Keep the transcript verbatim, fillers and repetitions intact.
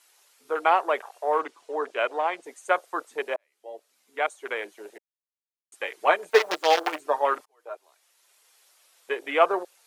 they're not like hardcore deadlines, except for today. Well, yesterday as you're here. Wednesday. Wednesday was always the hardcore deadline. The, the other